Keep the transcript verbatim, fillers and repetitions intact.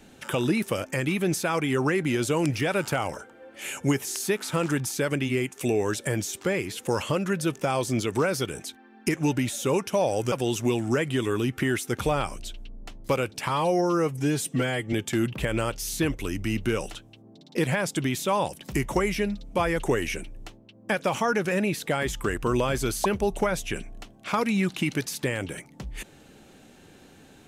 Khalifa, and even Saudi Arabia's own Jeddah Tower. With six hundred seventy-eight floors and space for hundreds of thousands of residents, it will be so tall that levels will regularly pierce the clouds. But a tower of this magnitude cannot simply be built. It has to be solved, equation by equation. At the heart of any skyscraper lies a simple question: how do you keep it standing?